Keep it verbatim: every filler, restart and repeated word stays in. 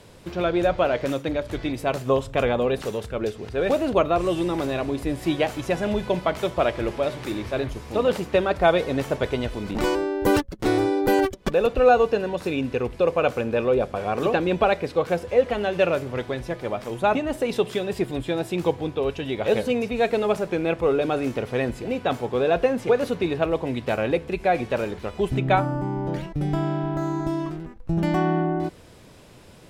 mucho la vida para que no tengas que utilizar dos cargadores o dos cables U S B. Puedes guardarlos de una manera muy sencilla y se hacen muy compactos para que lo puedas utilizar en su funda. Todo el sistema cabe en esta pequeña fundita. Del otro lado tenemos el interruptor para prenderlo y apagarlo, y también para que escojas el canal de radiofrecuencia que vas a usar. Tienes seis opciones y funciona cinco punto ocho gigahercios. Eso significa que no vas a tener problemas de interferencia, ni tampoco de latencia. Puedes utilizarlo con guitarra eléctrica, guitarra electroacústica,